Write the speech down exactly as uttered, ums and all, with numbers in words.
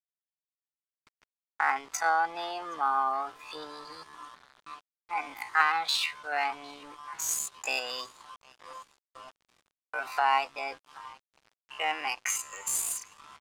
Anthony Mulvey, and Ash Wednesday provided remixes.